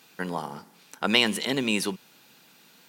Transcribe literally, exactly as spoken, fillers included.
in law. A man's enemies will